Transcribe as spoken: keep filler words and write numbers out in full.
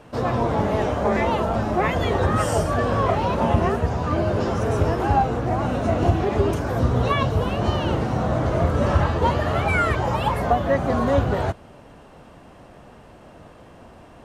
But they can make it.